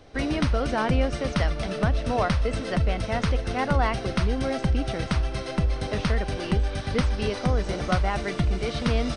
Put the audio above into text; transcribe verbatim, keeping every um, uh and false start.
premium Bose audio system, and much more. This is a fantastic Cadillac with numerous features. They're sure to please. This vehicle is in above average condition in